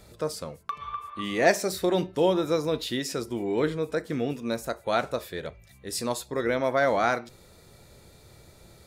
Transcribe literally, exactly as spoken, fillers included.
computação. E essas foram todas as notícias do Hoje no Tecmundo nesta quarta-feira. Esse nosso programa vai ao ar